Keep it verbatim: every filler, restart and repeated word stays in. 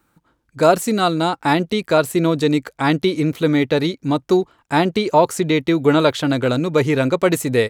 ಗಾರ್ಸಿನಾಲ್ನ aunty carcinogenic aunty inflammatory ಮತ್ತು aunty oxidative ಗುಣಲಕ್ಷಣಗಳನ್ನು ಬಹಿರಂಗಪಡಿಸಿದೆ.